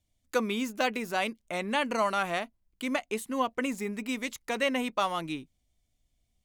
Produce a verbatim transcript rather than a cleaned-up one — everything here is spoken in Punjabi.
ਕਮੀਜ਼ ਦਾ ਡਿਜ਼ਾਈਨ ਇੰਨਾ ਡਰਾਉਣਾ ਹੈ ਕਿ ਮੈਂ ਇਸ ਨੂੰ ਆਪਣੀ ਜ਼ਿੰਦਗੀ ਵਿੱਚ ਕਦੇ ਨਹੀਂ ਪਾਵਾਂਗੀ।